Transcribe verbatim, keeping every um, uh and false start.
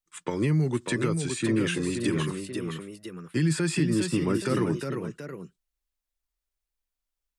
вполне могут тягаться с сильнейшими из демонов. Или соседний с ним Альтарон.